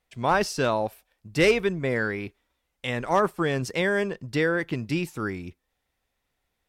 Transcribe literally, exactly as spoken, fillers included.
myself, Dave and Mary, and our friends Aaron, Derek, and D three